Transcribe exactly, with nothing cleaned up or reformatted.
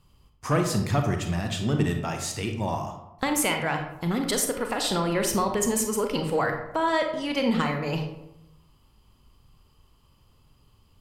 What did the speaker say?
Price and coverage match limited by state law. I'm Sandra, and I'm just the professional your small business was looking for, but you didn't hire me.